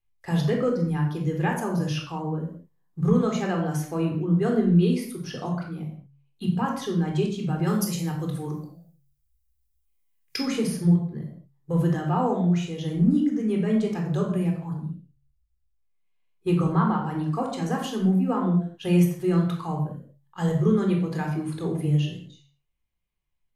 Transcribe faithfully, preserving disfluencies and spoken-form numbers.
Każdego dnia, kiedy wracał ze szkoły, Bruno siadał na swoim ulubionym miejscu przy oknie i patrzył na dzieci bawiące się na podwórku. Czuł się smutny, bo wydawało mu się, że nigdy nie będzie tak dobry jak oni. Jego mama, pani Kocia, zawsze mówiła mu, że jest wyjątkowy, ale Bruno nie potrafił w to uwierzyć.